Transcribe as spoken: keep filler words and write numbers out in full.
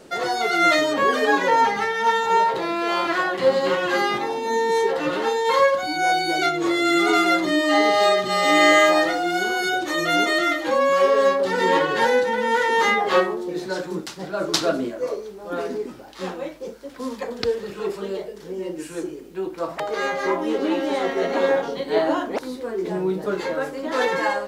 Muito importante.